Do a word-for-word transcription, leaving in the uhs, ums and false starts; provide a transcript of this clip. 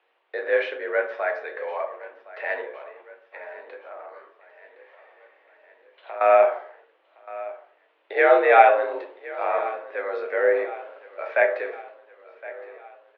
there should be red flags that go up to anybody. And um, uh, uh, here on the island, um, there was a very effective